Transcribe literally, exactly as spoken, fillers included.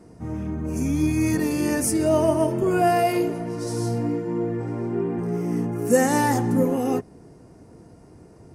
It is your grace that brought